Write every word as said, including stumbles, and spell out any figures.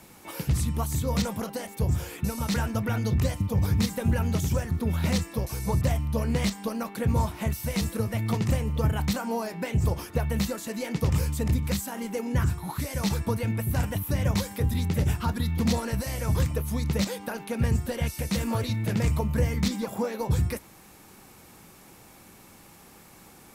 Si pasó no protesto, no me hablando, hablando texto, ni temblando suelto un gesto, modesto, honesto, nos creemos el centro, descontento, arrastramos eventos de atención sediento, sentí que salí de un agujero, podría empezar de cero, qué triste, abrí tu monedero, te fuiste, tal que me enteré que te moriste, me compré el videojuego que